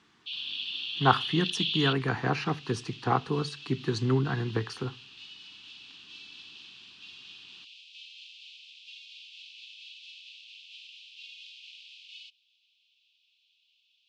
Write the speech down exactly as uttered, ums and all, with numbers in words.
Nach vierzigjähriger Herrschaft des Diktators gibt es nun einen Wechsel.